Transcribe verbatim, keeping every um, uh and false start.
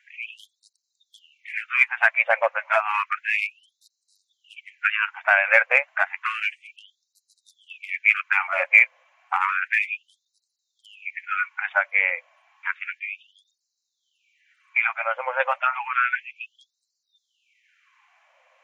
Entonces aquí se han concentrado, aparte de hasta venderte, casi todo el destino. Y aquí no tengo que decir, a la de es una empresa que casi no tiene. Y lo que nos hemos encontrado con la